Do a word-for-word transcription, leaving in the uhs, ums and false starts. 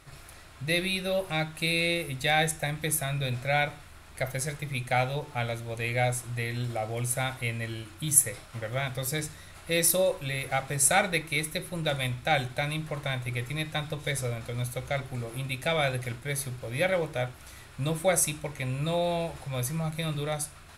debido a que ya está empezando a entrar café certificado a las bodegas de la bolsa en el I C E, ¿verdad? Entonces eso, le, a pesar de que este fundamental tan importante y que tiene tanto peso dentro de nuestro cálculo indicaba de que el precio podía rebotar, no fue así porque no, como decimos aquí en Honduras,